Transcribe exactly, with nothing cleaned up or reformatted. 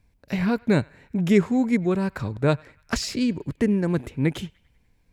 ꯑꯩꯍꯥꯛꯅ ꯒꯦꯍꯨꯒꯤ ꯕꯣꯔꯥꯈꯥꯎꯗ ꯑꯁꯤꯕ ꯎꯇꯤꯟ ꯑꯃ ꯊꯦꯡꯅꯈꯤ꯫